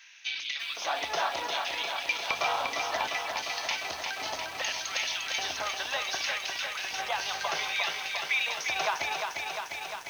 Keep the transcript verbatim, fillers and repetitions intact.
Best resolution from the latest trend. Stallion for million, feelings got.